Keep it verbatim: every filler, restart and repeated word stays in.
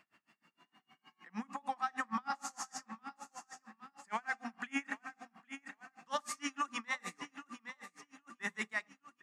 En muy pocos años más se van a cumplir, se van a cumplir dos siglos y medio, desde que aquí